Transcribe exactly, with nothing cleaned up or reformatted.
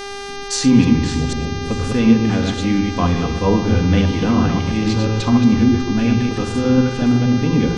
seemingly small, but the thing as viewed by the vulgar naked eye is a tiny hoop made of the third feminine finger.